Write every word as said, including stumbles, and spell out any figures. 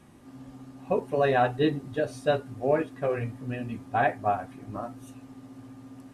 Hopefully I didn't just set the voice coding community back by a few months.